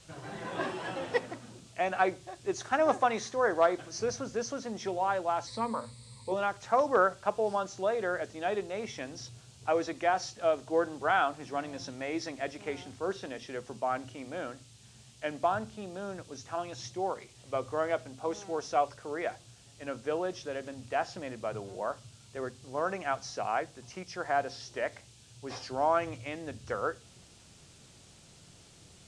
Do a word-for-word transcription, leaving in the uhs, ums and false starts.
And I, it's kind of a funny story, right? So this was, this was in July last summer. Well, in October, a couple of months later, at the United Nations, I was a guest of Gordon Brown, who's running this amazing Education First initiative for Ban Ki-moon. And Ban Ki-moon was telling a story about growing up in post-war South Korea in a village that had been decimated by the war. They were learning outside. The teacher had a stick, was drawing in the dirt.